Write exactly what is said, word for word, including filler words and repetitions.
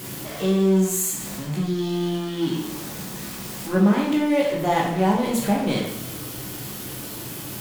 is the reminder that Rihanna is pregnant.